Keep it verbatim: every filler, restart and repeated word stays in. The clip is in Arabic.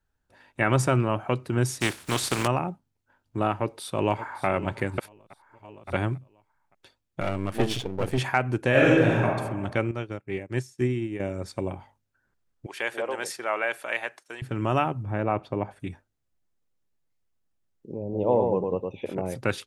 يعني مثلا لو احط ميسي في نص الملعب، لا احط صلاح مكانه. فاهم؟ آه، مفيش ممكن برضه. مفيش حد تالت هيتحط في المكان ده غير يا ميسي يا صلاح. وشايف يا ان راجل. ميسي لو لعب في اي حتة تاني في الملعب هيلعب صلاح فيها. يعني اه برضه اتفق ف- في معاك.